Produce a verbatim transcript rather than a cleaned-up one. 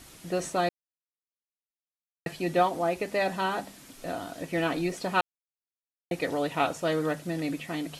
this side. If you don't like it that hot, uh, if you're not used to hot, make it really hot. So I would recommend maybe trying to